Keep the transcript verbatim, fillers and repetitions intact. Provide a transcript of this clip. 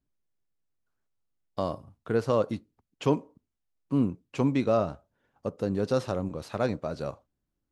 어, 그래서 이 좀, 음, 좀비가 어떤 여자 사람과 사랑에 빠져.